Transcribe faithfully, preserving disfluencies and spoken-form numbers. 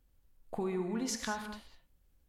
Corioliskraft